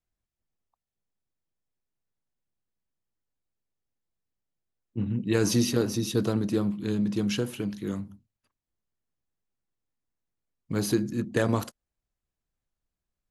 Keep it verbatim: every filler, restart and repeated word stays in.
Mhm. Ja, sie ist ja, sie ist ja dann mit ihrem, äh, mit ihrem Chef fremdgegangen. Weißt du, der macht,